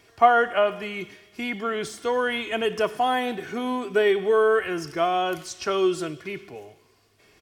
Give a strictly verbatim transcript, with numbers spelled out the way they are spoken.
part of the Hebrew story, and it defined who they were as God's chosen people.